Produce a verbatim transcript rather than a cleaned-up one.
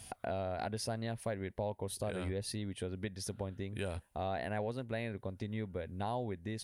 uh, Adesanya fight with Paulo Costa, yeah. the U F C, which was a bit disappointing. Yeah. Uh, and I wasn't planning to continue, but now with this